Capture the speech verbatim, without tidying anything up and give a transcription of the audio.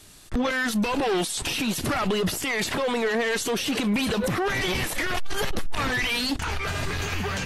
Where's Bubbles? She's probably upstairs combing her hair so she can be the prettiest girl at the party.